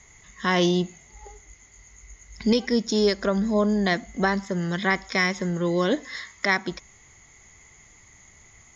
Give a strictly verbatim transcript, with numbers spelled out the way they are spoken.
hay ní cứ chiaក្រុមហ៊ុនដែលបានសម្រេចកែសម្រួលការពិ